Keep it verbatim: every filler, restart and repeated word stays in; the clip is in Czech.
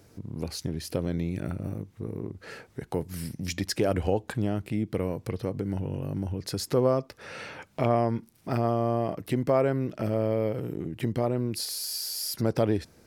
vlastně vystavený jako vždycky ad hoc nějaký pro, pro to, aby mohl, mohl cestovat. A, a tím pádem, tím pádem jsme tady